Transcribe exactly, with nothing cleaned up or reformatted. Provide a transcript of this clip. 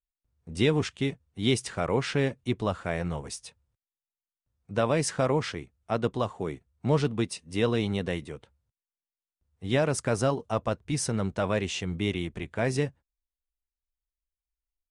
Девушки, есть хорошая и плохая новость. Давай с хорошей, а до плохой, может быть, дело и не дойдет. Я рассказал о подписанном товарищем Берии приказе